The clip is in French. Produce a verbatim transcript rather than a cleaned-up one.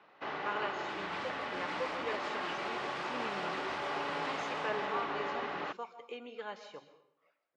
Par la suite, la population juive diminue, principalement en raison d'une forte émigration.